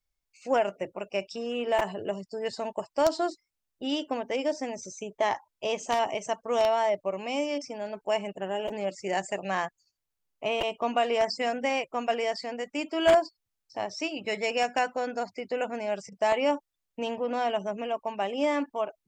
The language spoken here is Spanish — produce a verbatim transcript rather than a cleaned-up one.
fuerte, porque aquí las- los estudios son costosos y como te digo, se necesita esa, esa prueba de por medio y si no, no puedes entrar a la universidad a hacer nada. Eh, con validación de, con validación de títulos, o sea, sí, yo llegué acá con dos títulos universitarios, ninguno de los dos me lo convalidan por